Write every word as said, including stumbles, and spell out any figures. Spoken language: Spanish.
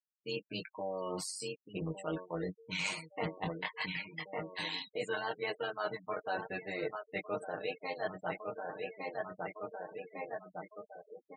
típicos y mucho alcohol. Y son las fiestas más importantes de, de Costa Rica y las de Costa Rica y las de Costa Rica y las de Costa Rica.